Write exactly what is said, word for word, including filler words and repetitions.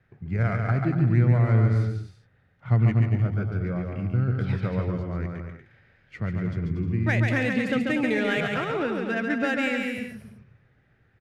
Yeah, I didn't realize how many people have that day off either until I was like trying to go to the movie. Right, trying to do something and you're like, oh, everybody's